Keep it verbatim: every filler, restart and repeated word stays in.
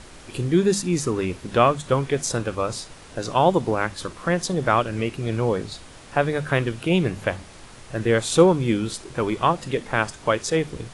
We can do this easily if the dogs don't get scent of us, as all the blacks are prancing about and making a noise, having a kind of game in fact, and they are so amused that we ought to get past quite safely.